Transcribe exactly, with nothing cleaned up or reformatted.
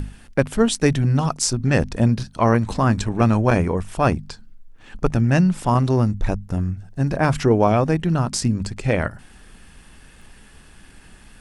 At first they do not submit and are inclined to run away or fight, but the men fondle and pet them, and after a while they do not seem to care.